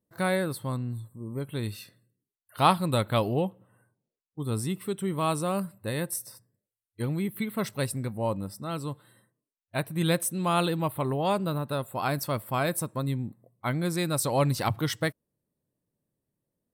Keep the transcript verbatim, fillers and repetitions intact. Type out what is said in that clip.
geil. Das war ein wirklich krachender K O. Guter Sieg für Tuivasa, der jetzt irgendwie vielversprechend geworden ist. Ne? Also, er hatte die letzten Male immer verloren. Dann hat er vor ein, zwei Fights, hat man ihm angesehen, dass er ordentlich abgespeckt